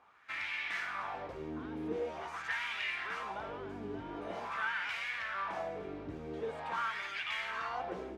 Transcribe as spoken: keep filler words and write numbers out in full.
Just coming up.